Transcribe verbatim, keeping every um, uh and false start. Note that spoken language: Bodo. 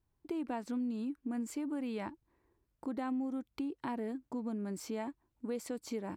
दैबाज्रुमनि मोनसे बोरिया कुदामुरुट्टी आरो गुबुन मोनसेया वेच'चिरा।